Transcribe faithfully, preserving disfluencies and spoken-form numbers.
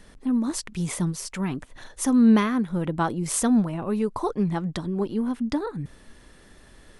There must be some strength, some manhood about you somewhere, or you couldn't have done what you have done.